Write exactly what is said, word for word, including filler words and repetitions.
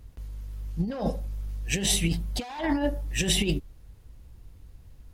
Non, je suis calme, je suis